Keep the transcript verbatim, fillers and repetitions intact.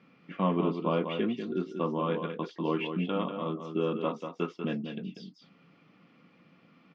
Die Farbe des Weibchens ist dabei etwas leuchtender als äh, das des Männchens.